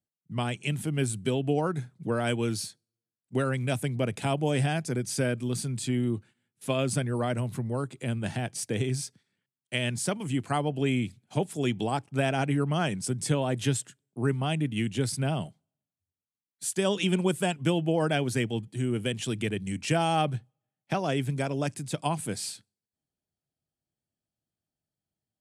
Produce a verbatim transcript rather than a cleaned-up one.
my infamous billboard where I was wearing nothing but a cowboy hat, and it said, listen to Fuzz on your ride home from work, and the hat stays. And some of you probably, hopefully, blocked that out of your minds until I just reminded you just now. Still, even with that billboard, I was able to eventually get a new job. Hell, I even got elected to office.